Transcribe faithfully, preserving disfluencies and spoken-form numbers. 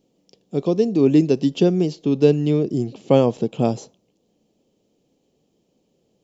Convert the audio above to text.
according to Lin the teacher made student kneel in front of the class